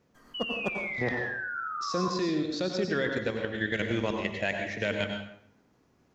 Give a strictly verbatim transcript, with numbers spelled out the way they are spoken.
Yeah. Sun Tzu, Sun Tzu directed that whenever you're going to move on the attack, you should have enough